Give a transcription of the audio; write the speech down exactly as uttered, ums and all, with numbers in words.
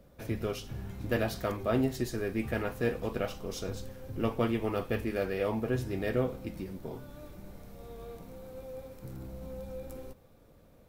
de las campañas y se dedican a hacer otras cosas, lo cual lleva a una pérdida de hombres, dinero y tiempo.